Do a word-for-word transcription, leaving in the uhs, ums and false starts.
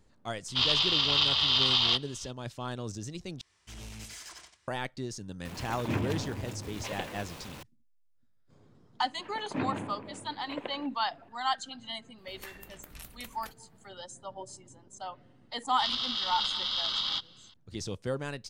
All right, so you guys get a one nothing win. You're into the semifinals. Does anything practice and the mentality? Where's your headspace at as a team? I think we're just more focused than anything, but we're not changing anything major because we've worked for this the whole season. So it's not anything drastic that changes. Okay, so a fair amount of